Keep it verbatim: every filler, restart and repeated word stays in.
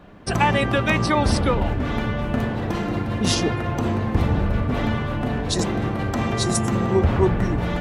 An individual score. Еще. Чисто, чисто вот, вот,